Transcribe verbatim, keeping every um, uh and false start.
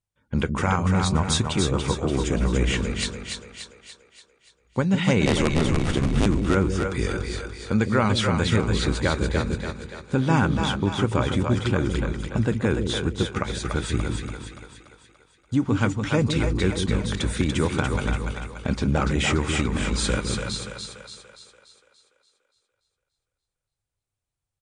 and a crown is not secure for all generations. When the hay is removed and new growth appears, and the grass from the hills is gathered in, the lambs will provide you with clothing, and the goats with the price of a field. You will have plenty of goat's milk to feed your family, and to nourish your female servants.